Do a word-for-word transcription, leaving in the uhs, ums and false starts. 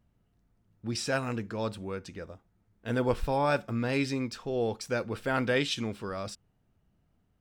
we sat under God's word together. And there were five amazing talks that were foundational for us.